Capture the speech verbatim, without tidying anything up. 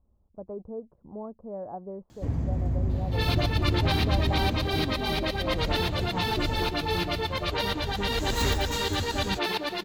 but they take more care of their sick than of any other.